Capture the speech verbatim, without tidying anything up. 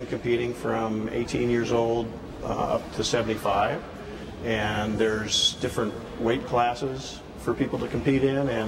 Competing from eighteen years old uh, up to seventy-five, and there's different weight classes for people to compete in, and